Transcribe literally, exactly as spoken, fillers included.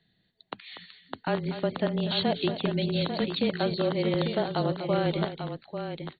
azifatanisha ikimenyetso cye azoherereza abatware